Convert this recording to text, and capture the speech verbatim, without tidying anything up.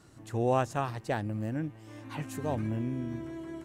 좋아서 하지 않으면은 할 수가 없는